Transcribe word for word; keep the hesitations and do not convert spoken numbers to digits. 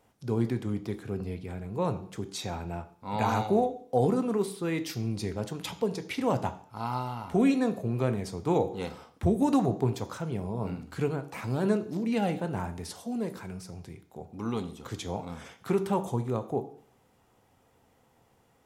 너희들 놀 때 그런 얘기하는 건 좋지 않아 어. 라고 어른으로서의 중재가 좀 첫 번째 필요하다. 아. 보이는 공간에서도 예. 보고도 못 본 척하면 음. 그러면 당하는 우리 아이가 나한테 서운할 가능성도 있고 물론이죠. 그죠? 음. 그렇다고 거기 갖고